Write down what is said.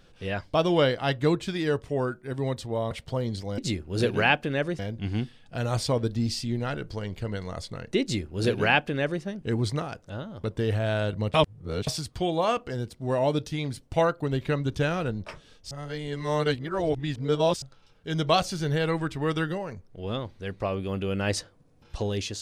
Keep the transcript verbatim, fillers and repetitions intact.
Yeah. By the way, I go to the airport every once in a while. Watch planes land. Did you? Was it wrapped in everything? Mm-hmm. And I saw the D C United plane come in last night. Did you? Was it wrapped in everything? It was not. Oh. But they had much. Oh. The buses pull up, and it's where all the teams park when they come to town, and in the buses and head over to where they're going. Well, they're probably going to a nice, palatial